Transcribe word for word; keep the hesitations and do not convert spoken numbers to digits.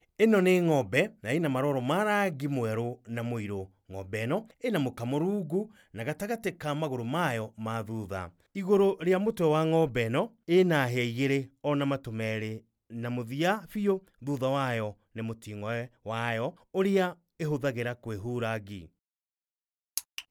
Ĩno nĩ ng'ombe na ĩna maroro ma rangi mwerũ na mũirũ. Ng'ombe ĩno ĩna mũkamo rungu na gatagatĩ ka magũrũ mayo ma thutha. Igũrũ rĩa mũtwe wa ng'ombe ĩno ĩna hĩa igĩrĩ ona matũ merĩ, na mũthia biũ thutha wayo nĩ mũting'oe wayo ũrĩa ĩhũthagĩra kwĩhura ngi.